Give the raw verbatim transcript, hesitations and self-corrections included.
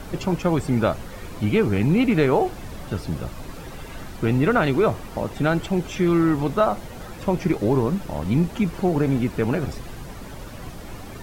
청취하고 있습니다. 이게 웬일이래요? 하셨습니다. 웬일은 아니고요. 어, 지난 청취율보다 청취율이 오른 어, 인기 프로그램이기 때문에 그렇습니다.